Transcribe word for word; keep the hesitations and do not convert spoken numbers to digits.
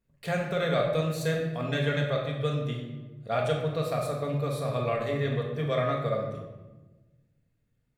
ପକ୍ଷାନ୍ତରେ ରତନ୍ ସେନ୍ ଅନ୍ୟ ଜଣେ ପ୍ରତିଦ୍ୱନ୍ଦ୍ୱୀ ରାଜପୁତ ଶାସକଙ୍କ ସହ ଲଢ଼େଇରେ ମୃତ୍ୟୁବରଣ କରନ୍ତି ।